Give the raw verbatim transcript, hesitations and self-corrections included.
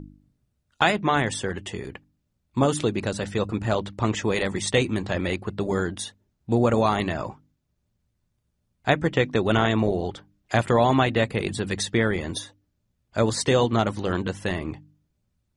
I admire certitude, mostly because I feel compelled to punctuate every statement I make with the words, "But what do I know?" I predict that when I am old, after all my decades of experience, I will still not have learned a thing.